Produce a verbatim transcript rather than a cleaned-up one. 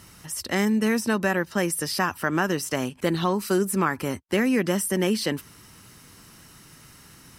And there's no better place to shop for Mother's Day than Whole Foods Market. They're your destination